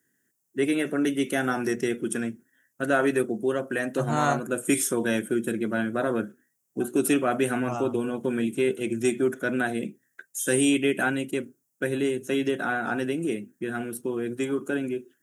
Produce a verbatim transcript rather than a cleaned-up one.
देखेंगे पंडित जी क्या नाम देते हैं, कुछ नहीं। मतलब अभी देखो पूरा प्लान तो हमारा हाँ मतलब फिक्स हो गया है फ्यूचर के बारे में, बराबर। उसको सिर्फ अभी हमको हाँ दोनों को मिलके एग्जीक्यूट करना है। सही डेट आने के पहले, सही डेट आ, आने देंगे, फिर हम उसको एग्जीक्यूट करेंगे।